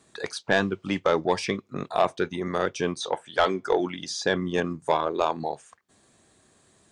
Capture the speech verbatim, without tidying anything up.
expandably by Washington after the emergence of young goalie Semyon Varlamov.